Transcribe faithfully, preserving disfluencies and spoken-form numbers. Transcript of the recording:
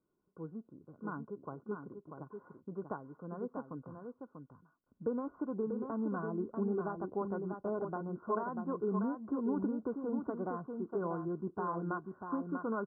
positive, ma anche qualche critica. I dettagli con Alessia Fontana. Benessere degli animali, un'elevata quota di erba nel foraggio e mucche nutrite senza grassi e olio di palma. Questi sono